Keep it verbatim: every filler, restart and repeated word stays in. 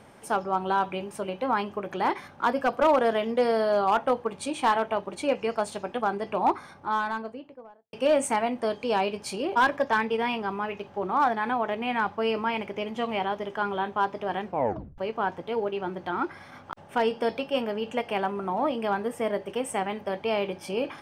சாப்பிடுவாங்களா அப்படின்னு சொல்லிட்டு வாங்கி கொடுக்கல. அதுக்கப்புறம் ஒரு ரெண்டு ஆட்டோ பிடிச்சி ஷேர் ஆட்டோ பிடிச்சி எப்படியோ கஷ்டப்பட்டு வந்துட்டோம். நாங்கள் வீட்டுக்கு வரதுக்கே செவன் தேர்ட்டி ஆயிடுச்சு. பார்க்கை தாண்டி தான் எங்கள் அம்மா வீட்டுக்கு போனோம். அதனால உடனே நான் போய் அம்மா எனக்கு தெரிஞ்சவங்க யாராவது இருக்காங்களான்னு பார்த்துட்டு வரேன் போய் பார்த்துட்டு ஓடி வந்துட்டான். ஃபைவ் தேர்ட்டிக்கு எங்கள் வீட்டில் கிளம்புனோம். இங்கே வந்து சேர்றதுக்கே செவன் தேர்ட்டி ஆயிடுச்சு.